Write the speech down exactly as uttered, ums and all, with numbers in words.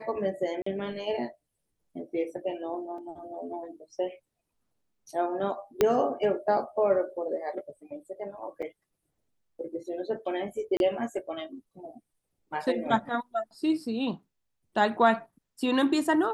convencer de mi manera, empieza que no, no, no, no, no, entonces, a uno, yo he optado por, por dejarlo, porque me dice que no, ok, porque si uno se pone a insistir más, se pone como más sí, más, sí, sí, tal cual. Si uno empieza, no,